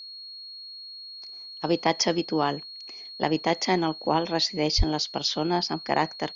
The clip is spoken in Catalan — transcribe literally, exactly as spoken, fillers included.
Habitatge habitual: l'habitatge en el qual resideixen les persones amb caràcter